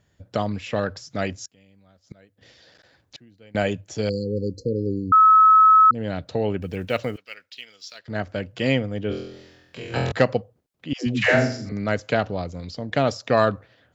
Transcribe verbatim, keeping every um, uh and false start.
dumb Sharks Knights game last night, Tuesday night, uh, where they totally, maybe not totally, but they're definitely the better team in the second half of that game, and they just gave a couple easy chances and the Knights capitalized on them. So I'm kind of scarred